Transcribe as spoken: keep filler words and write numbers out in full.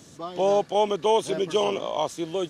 Po, po me do si me gjonë, asi lloj